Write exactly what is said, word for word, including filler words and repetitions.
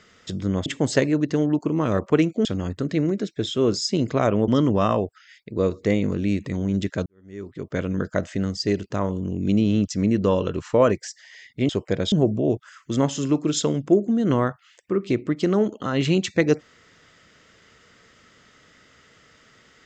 do nosso, a gente consegue obter um lucro maior, porém condicional. Então tem muitas pessoas, sim, claro, um manual, igual eu tenho ali, tem um indicador meu que opera no mercado financeiro, tal, no mini índice, mini dólar, o Forex, a gente opera um robô, os nossos lucros são um pouco menor. Por quê? Porque não, a gente pega